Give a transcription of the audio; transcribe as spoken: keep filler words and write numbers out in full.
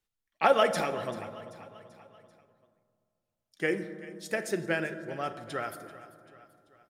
I like Tyler Huntley. Okay? Stetson Bennett will not be drafted.